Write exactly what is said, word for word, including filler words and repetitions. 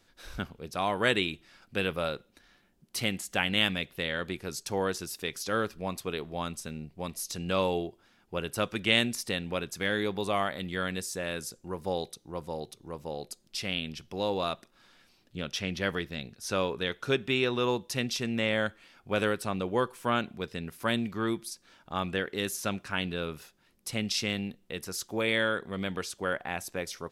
it's already a bit of a tense dynamic there because Taurus has fixed Earth, wants what it wants, and wants to know what it's up against and what its variables are. And Uranus says, revolt, revolt, revolt, change, blow up, you know, change everything. So there could be a little tension there, whether it's on the work front, within friend groups. Um, there is some kind of tension. It's a square. Remember, square aspects re-